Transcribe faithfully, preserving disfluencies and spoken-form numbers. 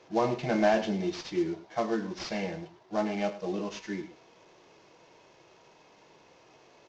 One can imagine these two, covered with sand, running up the little street.